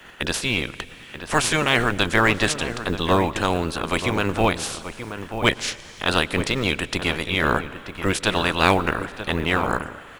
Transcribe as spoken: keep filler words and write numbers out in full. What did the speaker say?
and deceived, for soon I heard the very distant and low tones of a human voice, which, as I continued to give ear, grew steadily louder and nearer,